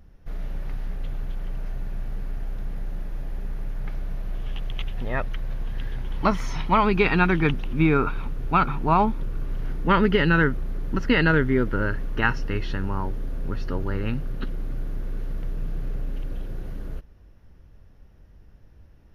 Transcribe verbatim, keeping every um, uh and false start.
Yep. Let's, why don't we get another good view, why, well, why don't we get another, let's get another view of the gas station while we're still waiting.